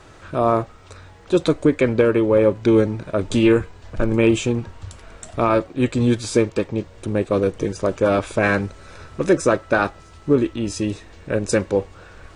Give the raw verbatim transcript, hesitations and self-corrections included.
Uh, just a quick and dirty way of doing a gear animation. Uh, you can use the same technique to make other things like a fan or things like that. Really easy and simple.